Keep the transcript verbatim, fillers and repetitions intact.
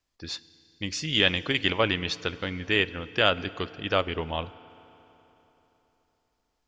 ning siiani kõigil valimistel kandideerinud teadlikult Ida-Virumaal.